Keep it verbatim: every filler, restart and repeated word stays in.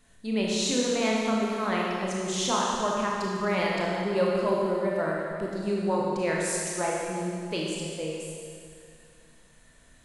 You may shoot a man from behind as you shot poor Captain Brand on the Rio Cobra River, but you won't dare strike me face to face.